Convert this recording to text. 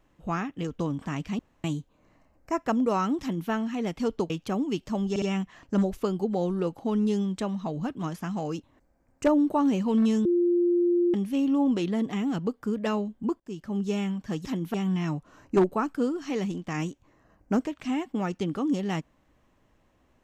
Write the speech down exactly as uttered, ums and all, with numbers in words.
hóa đều tồn tại khái niệm này. Các cẩm đoán, thành văn hay là theo tục chống việc thông gia gian là một phần của bộ luật hôn nhân trong hầu hết mọi xã hội. Trong quan hệ hôn nhân, hành vi luôn bị lên án ở bất cứ đâu, bất kỳ không gian, thời gian thành văn nào, dù quá khứ hay là hiện tại. Nói cách khác, ngoại tình có nghĩa là